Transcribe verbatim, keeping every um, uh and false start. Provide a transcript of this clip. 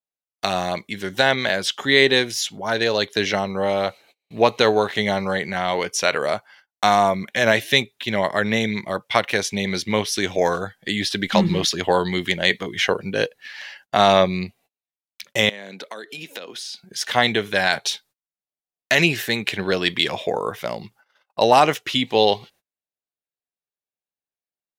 um, either them as creatives, why they like the genre, what they're working on right now, et cetera. Um, and I think, you know, our name, our podcast name is Mostly Horror. It used to be called mm-hmm. Mostly Horror Movie Night, but we shortened it. Um, and our ethos is kind of that anything can really be a horror film. A lot of people